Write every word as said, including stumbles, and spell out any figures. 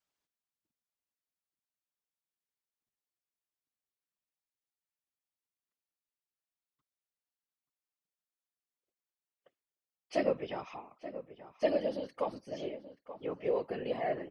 这个比较好，这个比较好，这个就是告诉自己，有比我更厉害的人。